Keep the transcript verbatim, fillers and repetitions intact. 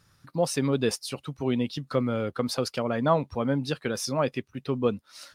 C'est modeste, surtout pour une équipe comme, euh, comme South Carolina. On pourrait même dire que la saison a été plutôt bonne.